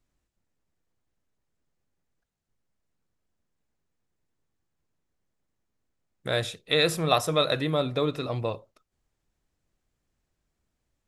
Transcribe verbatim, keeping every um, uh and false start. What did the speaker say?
ماشي، ايه اسم العاصمة القديمة لدولة الأنباط؟